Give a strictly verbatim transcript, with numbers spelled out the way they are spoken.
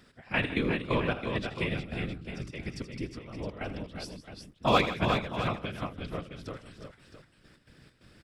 How do you go about educating them to take it to a deeper level rather than just, oh, I get, oh, I get, oh, I get,